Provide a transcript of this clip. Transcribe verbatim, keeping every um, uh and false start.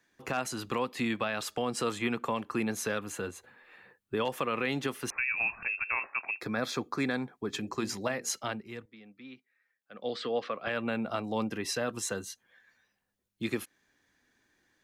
Podcast is brought to you by our sponsors, Unicorn Cleaning Services. They offer a range of commercial cleaning, which includes lets and Airbnb, and also offer ironing and laundry services. You can